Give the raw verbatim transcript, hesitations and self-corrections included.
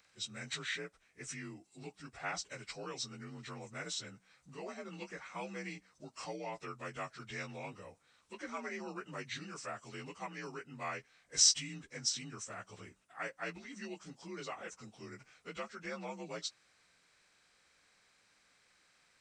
his mentorship. If you look through past editorials in the New England Journal of Medicine, go ahead and look at how many were co-authored by Doctor Dan Longo. Look at how many were written by junior faculty, and look how many were written by esteemed and senior faculty. I, I believe you will conclude, as I have concluded, that Doctor Dan Longo likes